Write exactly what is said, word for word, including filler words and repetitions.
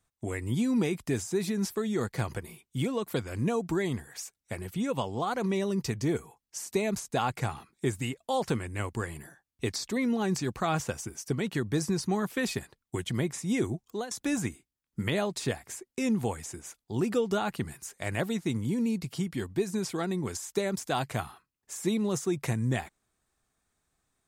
When you make decisions for your company, you look for the no-brainers. And if you have a lot of mailing to do, Stamps dot com is the ultimate no-brainer. It streamlines your processes to make your business more efficient, which makes you less busy. Mail checks, invoices, legal documents, and everything you need to keep your business running with Stamps dot com. Seamlessly connect.